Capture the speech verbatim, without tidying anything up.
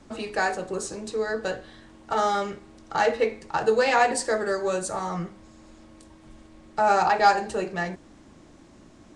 if you guys have listened to her, but um, I picked, the way I discovered her was, um, uh, I got into like mag